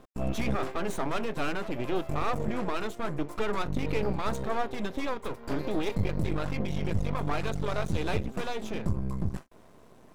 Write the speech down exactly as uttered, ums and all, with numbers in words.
જી હા, અને સામાન્ય ધારણાથી વિરુદ્ધ આ ફ્લૂ માણસમાં ડુક્કરમાંથી કે એનું માંસ ખાવાથી નથી આવતો, ઉલટું એક વ્યક્તિમાંથી બીજી વ્યક્તિમાં વાયરસ દ્વારા સહેલાઈથી ફેલાય છે.